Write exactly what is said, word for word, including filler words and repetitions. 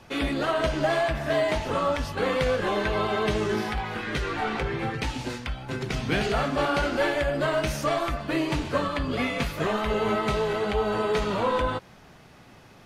ללכת ראש בראש, ולמה לנסות במקום לפרוש?